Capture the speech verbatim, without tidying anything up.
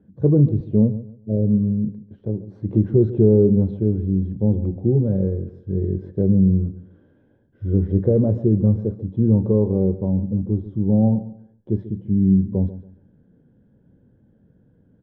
Très bonne question. Euh, je t'avoue, c'est quelque chose que, bien sûr, j'y j'y pense beaucoup, mais c'est c'est quand même une. je- J'ai quand même assez d'incertitudes encore. euh, Enfin, on me pose souvent, qu'est-ce que tu penses?